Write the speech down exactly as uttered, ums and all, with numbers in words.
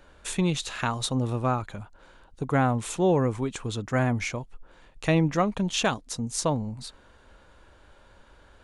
finished house on the Varvara, the ground floor of which was a dram shop, came drunken shouts and songs.